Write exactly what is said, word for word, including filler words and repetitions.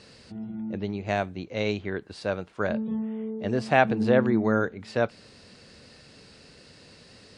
and then you have the A here at the seventh fret. And this happens everywhere except